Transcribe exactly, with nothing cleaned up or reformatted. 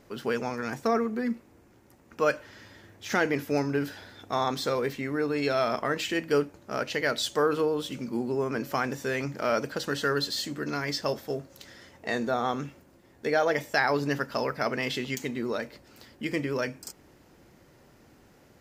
It was way longer than I thought it would be, but it's trying to be informative. Um, so if you really uh, are interested, go uh, check out Spurzels. You can Google them and find the thing. Uh, the customer service is super nice, helpful, and um, they got like a thousand different color combinations. You can do like you can do like